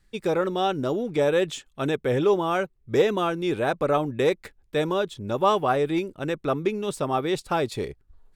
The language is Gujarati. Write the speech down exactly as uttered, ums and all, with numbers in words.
નવીનીકરણમાં નવું ગેરેજ અને પહેલો માળ, બે માળની રેપ અરાઉન્ડ ડેક તેમજ નવા વાયરિંગ અને પ્લમ્બિંગનો સમાવેશ થાય છે.